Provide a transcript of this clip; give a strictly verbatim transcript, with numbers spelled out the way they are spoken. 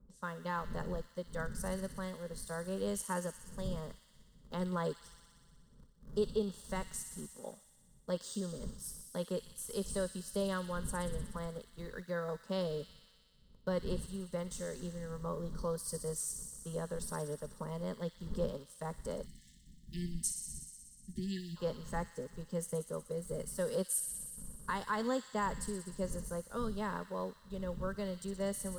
find out that like the dark side of the planet where the Stargate is has a plant, and like it infects people, like humans. Like it's if so if you stay on one side of the planet, you're you're okay. But if you venture even remotely close to this the other side of the planet, like you get infected, and they get infected because they go visit. So it's I, I like that too, because it's like, oh yeah, well, you know, we're gonna do this and we're